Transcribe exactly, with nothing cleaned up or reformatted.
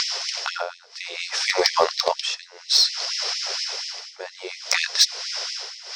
uh, the thing we want options menu, get